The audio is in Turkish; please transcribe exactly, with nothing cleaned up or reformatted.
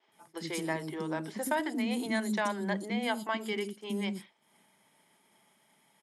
Farklı şeyler diyorlar. Bu sefer de neye inanacağını, na ne yapman gerektiğini